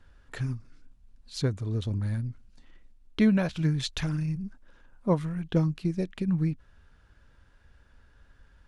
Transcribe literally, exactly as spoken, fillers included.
"Come," said the little man, "do not lose time over a donkey that can weep."